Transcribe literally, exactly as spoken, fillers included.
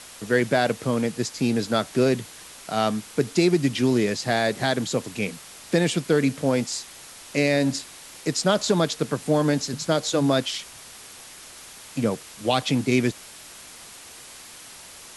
a very bad opponent. This team is not good. Um, but David DeJulius had had himself a game. Finished with thirty points. And it's not so much the performance. It's not so much, you know, watching Davis